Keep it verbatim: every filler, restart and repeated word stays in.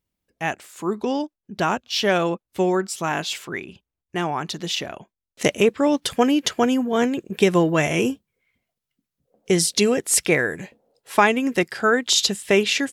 at frugal.show forward slash free. Now on to the show. The April twenty twenty-one giveaway is Do It Scared. Finding the courage to face your